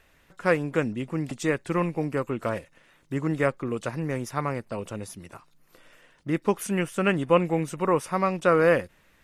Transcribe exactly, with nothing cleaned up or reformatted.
라카 인근 미군 기지에 드론 공격을 가해 미군 계약 근로자 한 명이 사망했다고 전했습니다. 미 폭스뉴스는 이번 공습으로 사망자 외에